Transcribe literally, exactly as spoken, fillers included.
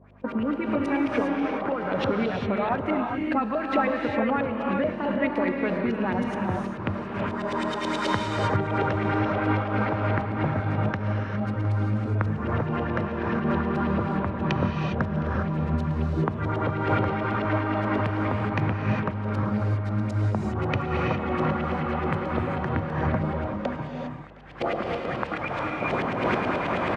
Multi potential Kolla apparatin ka bërë që ajo të punoj dhe të drejtoj për biznes.